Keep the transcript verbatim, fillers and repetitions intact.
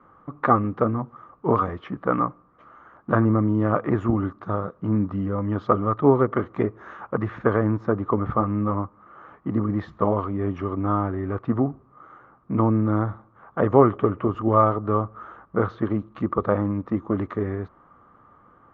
cantano o recitano. L'anima mia esulta in Dio, mio Salvatore, perché a differenza di come fanno i libri di storia, i giornali, la tivù, non hai volto il tuo sguardo verso i ricchi, i potenti, quelli che